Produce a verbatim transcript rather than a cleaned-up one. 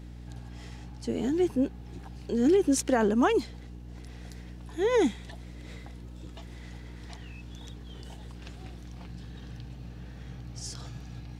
Du er en liten, du er en liten sprellemann. Hmm.